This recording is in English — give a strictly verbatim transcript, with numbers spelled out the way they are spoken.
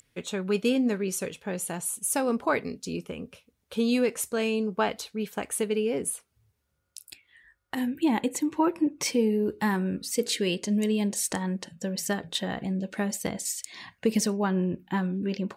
or within the research process so important, do you think? Can you explain what reflexivity is? Um, yeah, it's important to um, situate and really understand the researcher in the process because of one um, really important